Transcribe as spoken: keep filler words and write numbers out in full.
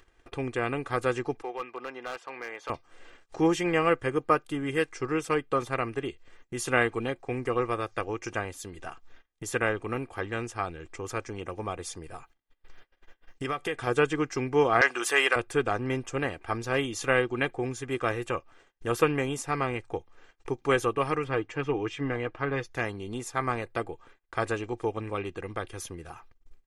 통제하는 가자지구 보건부는 이날 성명에서 구호식량을 배급받기 위해 줄을 서 있던 사람들이 이스라엘군의 공격을 받았다고 주장했습니다. 이스라엘군은 관련 사안을 조사 중이라고 말했습니다. 이 밖에 가자지구 중부 알-누세이라트 난민촌에 밤사이 이스라엘군의 공습이 가해져 여섯 명이 사망했고 북부에서도 하루 사이 최소 오십 명의 팔레스타인인이 사망했다고 가자지구 보건관리들은 밝혔습니다.